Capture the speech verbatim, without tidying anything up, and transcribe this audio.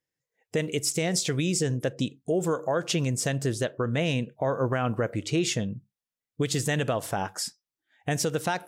then it stands to reason that the overarching incentives that remain are around reputation, which is then about facts. And so the fact